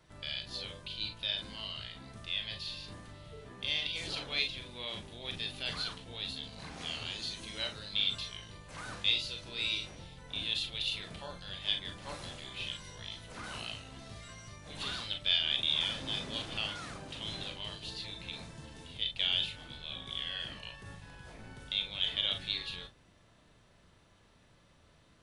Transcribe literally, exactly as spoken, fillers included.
Uh, so keep that in mind. Damn it. And here's a way to uh, avoid the effects of poison, guys, if you ever need to. Basically, you just switch to your partner and have your partner do shit for you for a while. Which isn't a bad idea, and I love how Tons of Arms two can hit guys from below. Yeah. And you want to head up here to